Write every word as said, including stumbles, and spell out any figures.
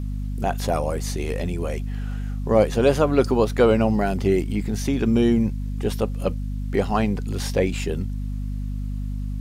That's how I see it anyway. Right, so let's have a look at what's going on around here. You can see the moon just up, up behind the station.